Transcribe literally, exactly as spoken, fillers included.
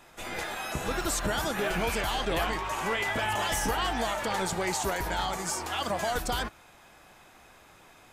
Look at the scrambling game, Jose Aldo. Yeah, I mean, great balance. Brown locked on his waist right now, and he's having a hard time.